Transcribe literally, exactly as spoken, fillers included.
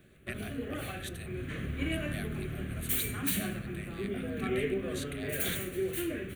eller en højeste mærkning, eller for eksempel medalje, eller det, vi skal